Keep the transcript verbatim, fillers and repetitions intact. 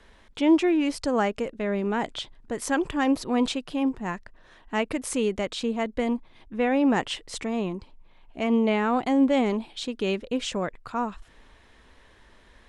Ginger used to like it very much, but sometimes when she came back, I could see that she had been very much strained, and now and then she gave a short cough.